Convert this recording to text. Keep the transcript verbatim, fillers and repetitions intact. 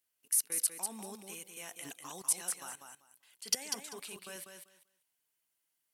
Spirits are more there here in Aotearoa. Today I'm talking with